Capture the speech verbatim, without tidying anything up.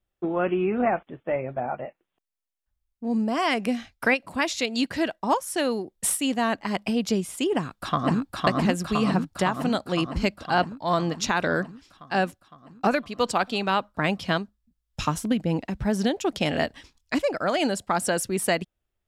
What do you have to say about it? Well, Meg, great question. You could also see that at A J C dot com because we have definitely picked up on the chatter of other people talking about Brian Kemp possibly being a presidential candidate. I think early in this process, we said